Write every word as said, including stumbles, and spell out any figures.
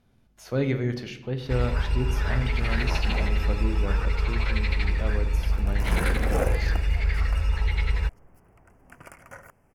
Zwei gewählte Sprecher, stets ein Journalisten und Verleger, vertreten die Arbeitsgemeinschaft.